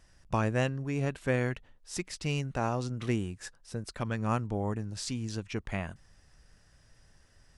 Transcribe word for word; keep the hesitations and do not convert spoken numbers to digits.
By then we had fared sixteen thousand leagues since coming on board in the seas of Japan.